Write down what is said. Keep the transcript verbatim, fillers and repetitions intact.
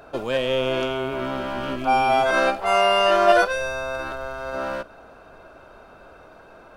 away.